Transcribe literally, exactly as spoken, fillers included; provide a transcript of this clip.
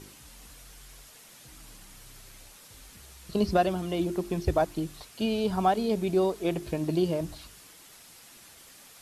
लेकिन इस बारे में हमने यूट्यूब टीम से बात की कि हमारी यह वीडियो एड फ्रेंडली है।